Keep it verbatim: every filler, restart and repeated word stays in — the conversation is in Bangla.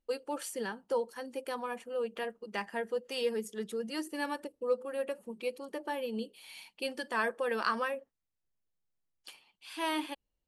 ওই পড়ছিলাম, তো ওখান থেকে আমার আসলে ওইটার দেখার প্রতি ইয়ে হয়েছিল, যদিও সিনেমাতে পুরোপুরি ওটা ফুটিয়ে তুলতে পারিনি, কিন্তু তারপরেও আমার। হ্যাঁ, হ্যাঁ,